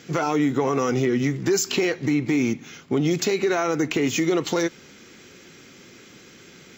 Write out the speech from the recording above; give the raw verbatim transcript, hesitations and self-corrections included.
value going on here. You, this can't be beat. When you take it out of the case, you're going to play